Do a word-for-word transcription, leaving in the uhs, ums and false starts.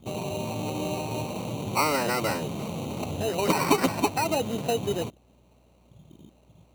All right, I'm back. Hey, hold on. How about you take me to...